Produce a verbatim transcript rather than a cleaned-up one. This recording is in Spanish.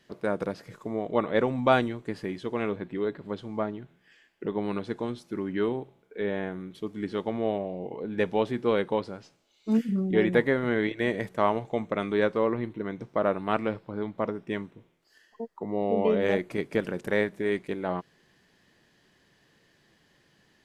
parte de atrás, que es como, bueno, era un baño que se hizo con el objetivo de que fuese un baño, pero como no se construyó, em, se utilizó como el depósito de cosas. Y ahorita Ujú. que me vine, estábamos comprando ya todos los implementos para armarlo después de un par de tiempo, como Linda. eh, que, que el retrete, que el lavamanos